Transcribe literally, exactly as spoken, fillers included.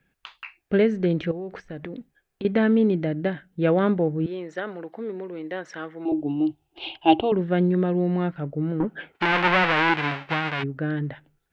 Pulezidenti owookusatu Idi Amin Dada yawamba obuyinza mu lukumi mu lwenda nsanvu mu gumu ate oluvannyuma lw'omwaka gumu n'agoba abayimbi mu ggwanga Uganda.